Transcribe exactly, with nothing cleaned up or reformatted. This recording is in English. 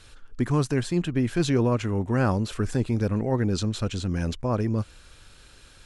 because there seem to be physiological grounds for thinking that an organism such as a man's body must